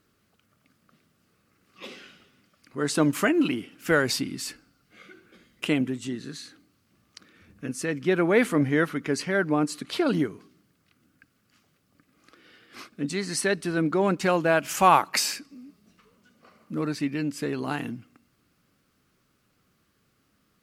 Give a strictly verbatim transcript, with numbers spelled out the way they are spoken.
where some friendly Pharisees came to Jesus and said, "Get away from here because Herod wants to kill you." And Jesus said to them, "Go and tell that fox." Notice he didn't say lion.